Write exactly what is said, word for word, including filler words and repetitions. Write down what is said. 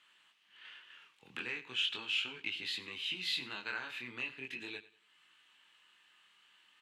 Ο Μπλέικ ωστόσο είχε συνεχίσει να γράφει μέχρι την τελευταία